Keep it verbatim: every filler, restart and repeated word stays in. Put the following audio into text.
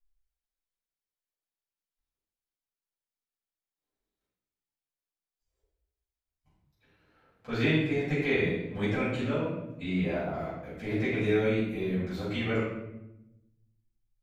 Pues sí, fíjate que muy tranquilo y, ah, fíjate que el día de hoy, eh, empezó a llover